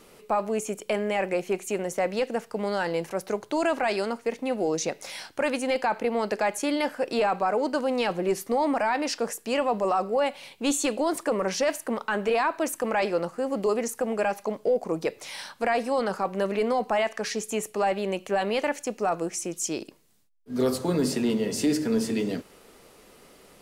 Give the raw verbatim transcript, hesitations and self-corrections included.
повысить энергоэффективность объектов коммунальной инфраструктуры в районах Верхневолжья. Проведены капремонты котельных и оборудования в Лесном, Рамешках, Спирово, Балагое, Весьегонском, Ржевском, Андреапольском районах и в Удовельском городском округе. В районах обновлено порядка шести с половиной километров тепловых сетей. Городское население, сельское население